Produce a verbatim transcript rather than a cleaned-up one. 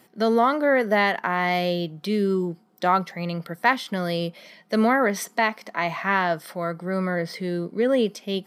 The longer that I do dog training professionally, the more respect I have for groomers who really take